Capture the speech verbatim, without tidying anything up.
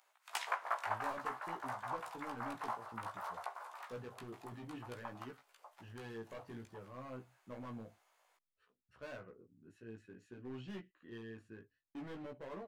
je vais adopter exactement le même comportement que toi. C'est-à-dire qu'au début, je vais rien dire, je vais tâter le terrain, normalement. Frère, c'est logique et c'est humainement parlant,